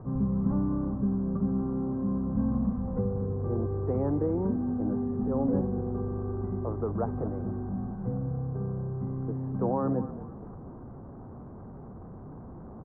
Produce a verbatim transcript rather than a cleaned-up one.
In standing in the stillness of the reckoning, the storm is